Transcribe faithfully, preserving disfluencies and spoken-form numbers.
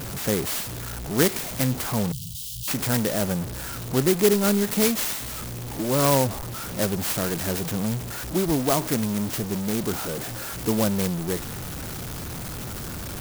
face. Rick and Tony. She turned to Evan. Were they getting on your case? Well, Evan started hesitantly. We were welcoming him to the neighborhood, the one named Rick